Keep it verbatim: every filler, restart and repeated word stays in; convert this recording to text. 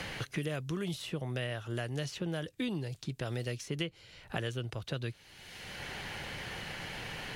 Circuler à Boulogne-sur-Mer, la nationale un qui permet d'accéder à la zone portuaire de